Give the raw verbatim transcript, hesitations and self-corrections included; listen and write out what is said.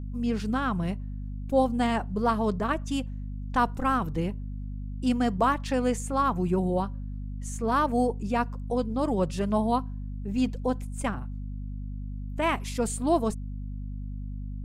між нами, повне благодаті та правди, і ми бачили славу Його, славу як однородженого від Отця. Те, що Слово